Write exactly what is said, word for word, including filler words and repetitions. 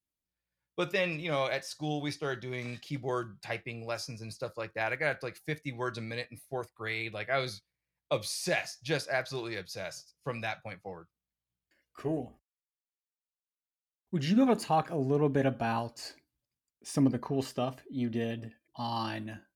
But then, you know, at school, we started doing keyboard typing lessons and stuff like that. I got up to like fifty words a minute in fourth grade. Like I was obsessed, just absolutely obsessed from that point forward. Cool. Would you be able to talk a little bit about some of the cool stuff you did on